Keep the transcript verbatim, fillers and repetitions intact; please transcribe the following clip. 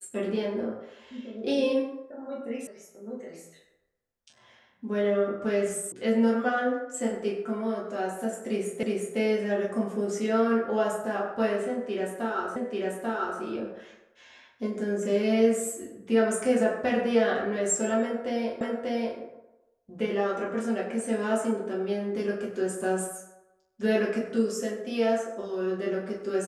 perdiendo. Y Muy triste, muy triste. bueno, pues es normal sentir como todas estas tristezas, la confusión o hasta puedes sentir hasta vacío. Entonces, digamos que esa pérdida no es solamente solamente de la otra persona que se va, sino también de lo que tú estás, de lo que tú sentías o de lo que tú